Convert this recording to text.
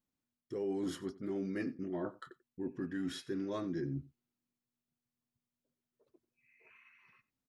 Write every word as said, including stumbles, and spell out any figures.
Those with no mint mark were produced in London.